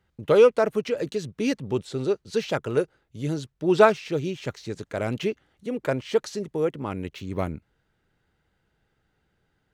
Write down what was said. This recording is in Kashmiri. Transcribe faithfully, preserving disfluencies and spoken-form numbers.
دۄیو طرفو چھِ أکِس بِہِتھ بُدھ سٕنٛزٕ زٕ شکلہٕ یِہنٛز پوٗزا شٲہی شخصیژٕ کران چھِ، یم کنشک سٕنٛدۍ پٲٹھۍ ماننہٕ چھِ یِوان۔